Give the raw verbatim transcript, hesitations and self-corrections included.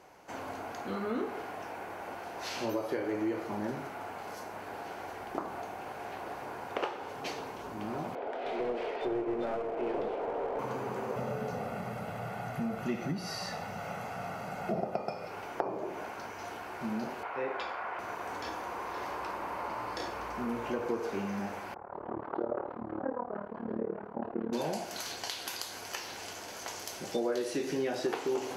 Mmh. On va faire réduire quand même. Voilà. Donc les cuisses. Et donc la poitrine. Donc on va laisser finir cette sauce